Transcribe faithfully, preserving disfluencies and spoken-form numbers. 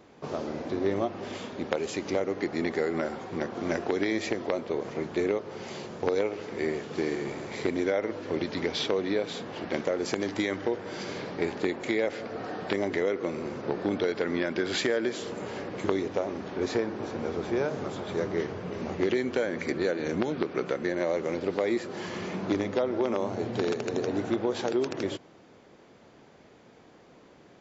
Este tema, y parece claro que tiene que haber una, una, una coherencia en cuanto, reitero, poder este, generar políticas sólidas, sustentables en el tiempo, este, que tengan que ver con conjuntos de determinantes sociales que hoy están presentes en la sociedad, una sociedad que es más violenta en general en el mundo, pero también abarca con nuestro país, y en el cual, bueno, este, el equipo de salud, que es